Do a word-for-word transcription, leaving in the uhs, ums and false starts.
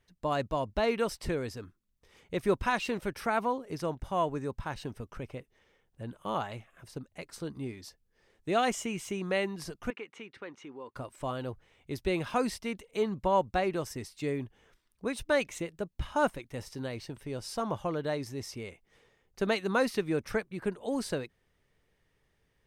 by Barbados Tourism. If your passion for travel is on par with your passion for cricket, then I have some excellent news. The I C C Men's Cricket T twenty World Cup Final is being hosted in Barbados this June, which makes it the perfect destination for your summer holidays this year. To make the most of your trip, you can also